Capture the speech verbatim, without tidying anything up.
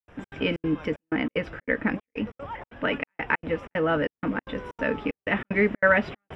in Disneyland is Critter Country. Like, I, I just, I love it so much. It's so cute. The Hungry Bear restaurant